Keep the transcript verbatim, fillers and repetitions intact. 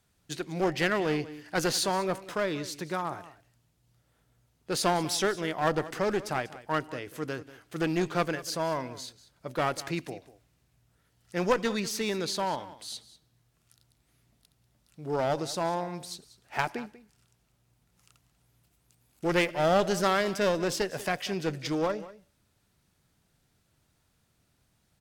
used more generally as a song of praise to God. The Psalms certainly are the prototype, aren't they, for the, for the New Covenant songs of God's people. And what do we see in the Psalms? Were all the Psalms happy? Were they all designed to elicit affections of joy?